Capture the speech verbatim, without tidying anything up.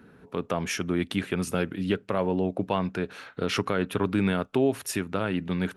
там щодо яких, я не знаю, як правило, окупанти шукають родини атовців, да, і до них